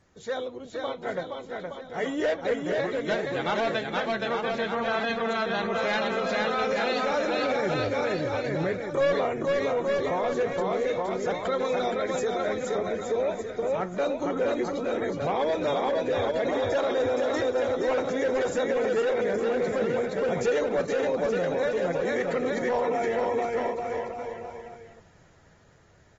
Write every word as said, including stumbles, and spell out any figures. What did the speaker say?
విషయాల గురించి మాట్లాడారు. మెట్రో సక్రమంగా నడిచే అడ్డంకులు కలిగిస్తుందనే భావం కలిగించారా లేదనేది క్లియర్ చేయకపోతే ఎక్కడి నుంచి